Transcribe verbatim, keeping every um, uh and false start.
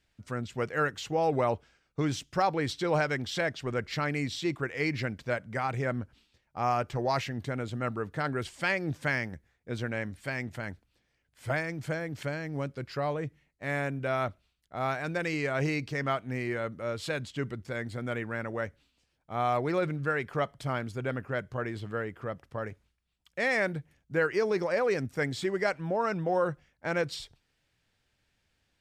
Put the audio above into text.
conference with Eric Swalwell, who's probably still having sex with a Chinese secret agent that got him uh, to Washington as a member of Congress. Fang Fang is her name. Fang Fang. Fang, Fang, Fang went the trolley. And uh, uh, and then he uh, he came out and he uh, uh, said stupid things, and then he ran away. Uh, we live in very corrupt times. The Democrat Party is a very corrupt party. And their illegal alien thing. See, we got more and more, and it's